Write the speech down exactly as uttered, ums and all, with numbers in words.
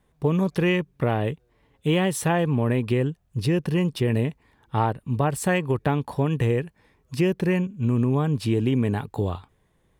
ᱯᱚᱱᱚᱛ ᱨᱮ ᱯᱨᱟᱭ ᱮᱭᱟᱭᱥᱟᱭ ᱢᱚᱲᱮᱜᱮᱞ ᱡᱟᱹᱛ ᱨᱮᱱ ᱪᱮᱬᱮ ᱟᱨ ᱵᱟᱨᱥᱟᱭ ᱜᱚᱴᱟᱝ ᱠᱷᱚᱱ ᱰᱷᱮᱨ ᱡᱟᱹᱛ ᱨᱮᱱ ᱱᱩᱱᱩᱣᱟᱱ ᱡᱤᱭᱟᱹᱞᱤ ᱢᱮᱱᱟᱜ ᱠᱚᱣᱟ ᱾